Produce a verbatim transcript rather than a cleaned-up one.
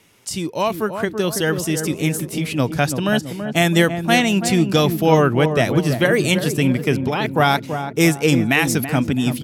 to offer to crypto offer services to institutional customers, customers and they're and planning, they're planning to go forward with that, which is very interesting because BlackRock is a massive company. If